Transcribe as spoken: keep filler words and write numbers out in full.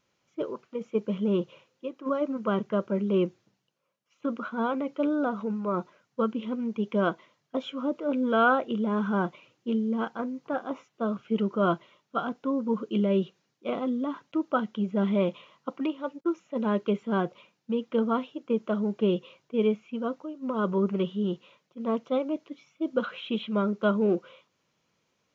से उठने से पहले ये दुआए मुबारका पढ़ ले। सुब्हानकल्लाहुम्मा व बिहम्दिका अशहदु अल्ला इलाहा इल्ला अंता अस्तगफिरुका व अतूबु इलैक। ए अल्लाह तू पाकीज़ा है, अपनी हम्दो सना के साथ मैं गवाही देता हूँ कि तेरे सिवा कोई माबूद नहीं, चनाचे मैं तुझसे बख्शिश मांगता हूँ